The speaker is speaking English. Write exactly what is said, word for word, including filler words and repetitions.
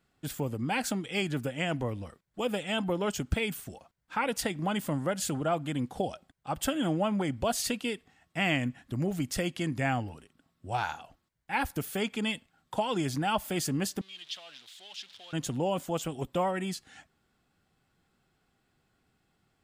is for the maximum age of the Amber Alert, whether Amber Alerts are paid for, how to take money from register without getting caught, obtaining a one-way bus ticket, and the movie Taken downloaded. Wow. After faking it, Carly is now facing misdemeanor charges of false reporting to law enforcement authorities